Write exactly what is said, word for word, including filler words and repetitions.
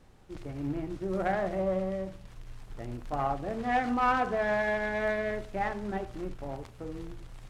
He came into her head, saying, Father and their mother can make me fall too.